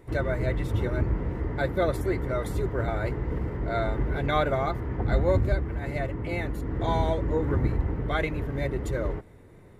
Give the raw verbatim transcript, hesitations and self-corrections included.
Got my head just chilling. I fell asleep because I was super high. Um, I nodded off. I woke up and I had ants all over me, biting me from head to toe.